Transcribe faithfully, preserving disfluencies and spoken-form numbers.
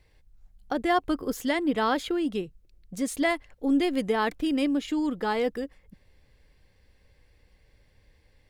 अध्यापक उसलै निराश होई गे जिसलै उं'दे विद्यार्थी ने मश्हूर गायक